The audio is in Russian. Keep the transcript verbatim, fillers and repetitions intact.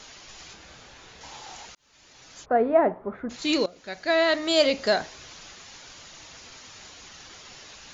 Стоять, пошутила. Какая Америка?